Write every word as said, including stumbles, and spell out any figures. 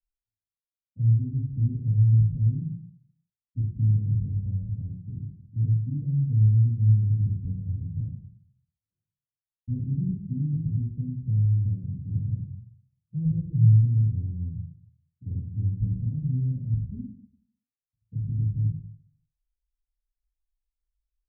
And we will say all the five sixty episodes of our show. You can see that the logo is now getting reflected on the top. We are able to change the position from bottom to the top. How about the horizontal alignment? Let's go for that here option. Let's do this.